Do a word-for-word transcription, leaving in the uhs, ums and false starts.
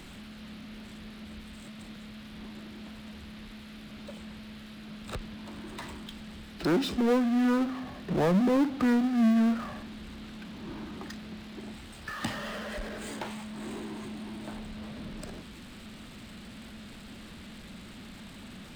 There's more here. One more bin here.